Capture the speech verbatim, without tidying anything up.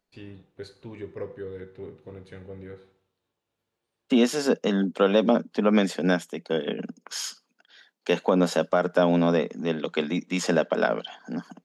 sí, pues tuyo propio de tu conexión con Dios. Sí, ese es el problema, tú lo mencionaste, que, que es cuando se aparta uno de, de lo que di- dice la palabra, ¿no?